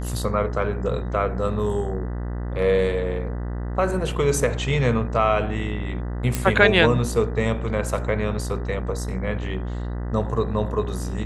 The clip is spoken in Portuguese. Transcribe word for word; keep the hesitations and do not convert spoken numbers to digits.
o funcionário está ali, da- tá dando, é, fazendo as coisas certinho, né? Não tá ali, enfim, roubando Sacaneando. o seu tempo, né? Sacaneando o seu tempo, assim, né? De não, pro- não produzir.